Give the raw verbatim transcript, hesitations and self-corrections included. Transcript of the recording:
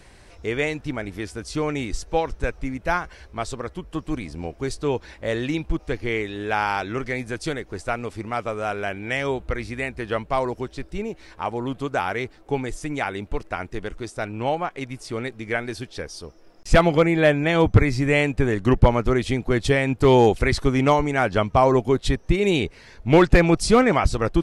Eventi, manifestazioni, sport, attività, ma soprattutto turismo. Questo è l'input che l'organizzazione, quest'anno firmata dal neo presidente Giampaolo Coccettini, ha voluto dare come segnale importante per questa nuova edizione di grande successo. Siamo con il neo presidente del gruppo Amatori cinquecento, fresco di nomina, Giampaolo Coccettini. Molta emozione, ma soprattutto